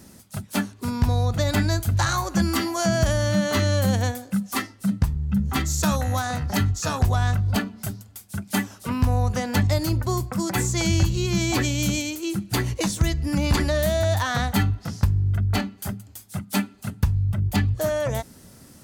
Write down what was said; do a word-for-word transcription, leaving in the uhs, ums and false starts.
more than a thousand words. So wise, so wise, more than any book could say. It's written in her eyes.